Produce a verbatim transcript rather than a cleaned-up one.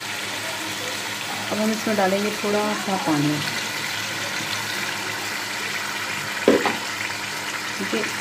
अब हम इसमें डालेंगे थोड़ा सा पानी, ठीक है।